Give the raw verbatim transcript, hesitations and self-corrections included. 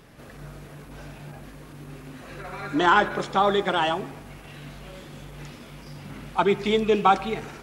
मैं आज प्रस्ताव लेकर आया हूं, अभी तीन दिन बाकी है।